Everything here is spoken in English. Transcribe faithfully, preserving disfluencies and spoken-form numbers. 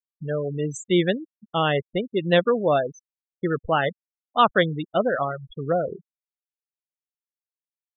"No, Miss Stevens, I think it never was," he replied, offering the other arm to Rose.